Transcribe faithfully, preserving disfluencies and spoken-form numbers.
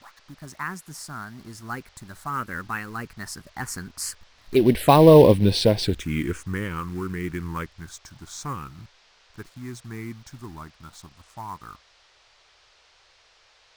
because as the Son is like to the Father by a likeness of essence, it would follow of necessity, if man were made in likeness to the Son, that he is made to the likeness of the Father.